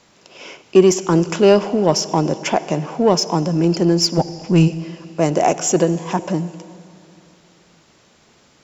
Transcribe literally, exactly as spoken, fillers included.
It is unclear who was on the track and who was on the maintenance walkway when the accident happened.